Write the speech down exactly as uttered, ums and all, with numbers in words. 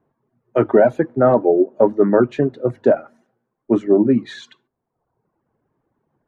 A graphic novel of "The Merchant of Death" was released.